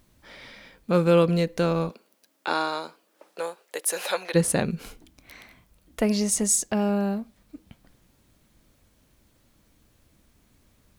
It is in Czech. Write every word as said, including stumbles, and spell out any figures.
Bavilo mě to a no, teď jsem tam, kde jsem. Takže ses... Uh...